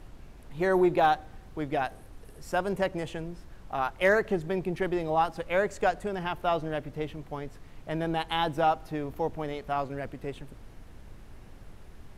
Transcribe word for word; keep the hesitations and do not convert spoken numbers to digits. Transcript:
here we've got, we've got seven technicians. Uh, Eric has been contributing a lot, so Eric's got two and a half thousand reputation points, and then that adds up to four point eight thousand reputation